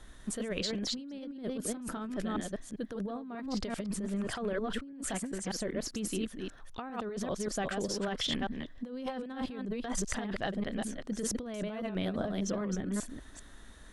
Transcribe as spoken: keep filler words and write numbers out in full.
considerations, we may admit with some confidence that the well-marked differences in color between the sexes of certain species are the results of sexual selection, though we have not here the best kind of evidence, the display by the male of his ornaments.